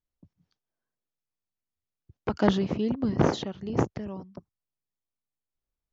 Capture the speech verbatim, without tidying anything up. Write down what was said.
покажи фильмы с шарлиз терон